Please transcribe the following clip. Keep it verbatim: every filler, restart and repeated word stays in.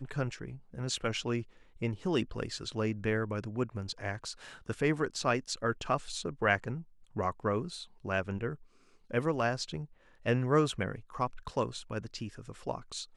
country, and especially in hilly places laid bare by the woodman's axe, the favorite sites are tufts of bracken, rock rose, lavender, everlasting, and rosemary cropped close by the teeth of the flocks.